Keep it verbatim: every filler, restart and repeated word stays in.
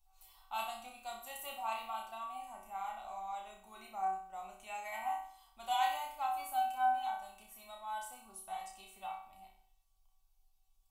आतंकियों के कब्जे से भारी मात्रा में हथियार और गोली बारूद बरामद किया गया है। बताया गया है कि काफी संख्या में आतंकी सीमा पार से घुसपैठ की फिराक में है।